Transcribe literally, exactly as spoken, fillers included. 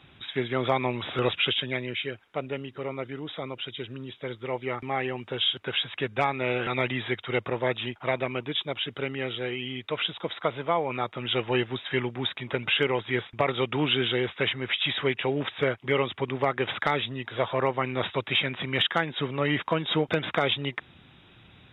związaną z rozprzestrzenianiem się pandemii koronawirusa. No przecież minister zdrowia mają też te wszystkie dane, analizy, które prowadzi Rada Medyczna przy premierze i to wszystko wskazywało na to, że w województwie lubuskim ten przyrost jest bardzo duży, że jesteśmy w ścisłej czołówce, biorąc pod uwagę wskaźnik zachorowań na sto tysięcy mieszkańców. No i w końcu ten wskaźnik